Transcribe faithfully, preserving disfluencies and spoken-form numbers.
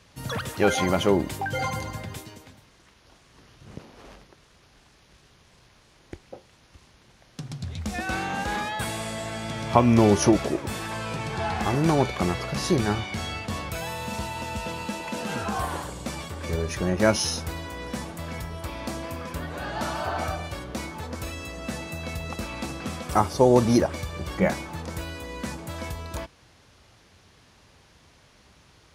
よし行きましょう。反応証拠。あんなのとか懐かしいな。よろしくお願いします。あ、総合 D だ。オッケー。